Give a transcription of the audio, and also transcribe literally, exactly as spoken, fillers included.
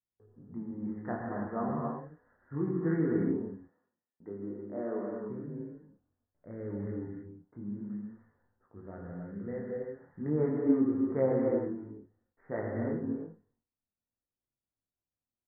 di Stefano John, Sweet Dreams degli Eurythmics, Eurythmics, scusate in inglese, Me and You di Kelly Chesney,